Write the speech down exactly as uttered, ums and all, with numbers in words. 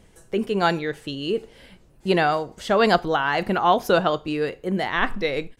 thinking on your feet, you know, showing up live can also help you in the acting.